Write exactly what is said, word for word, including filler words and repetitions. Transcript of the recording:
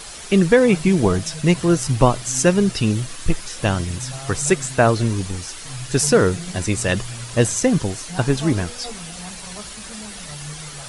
In very few words, Nicholas bought seventeen picked stallions for six thousand rubles, to serve, as he said, as samples of his remounts.